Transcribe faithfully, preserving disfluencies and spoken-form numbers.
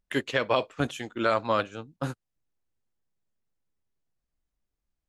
Çünkü kebap, çünkü lahmacun.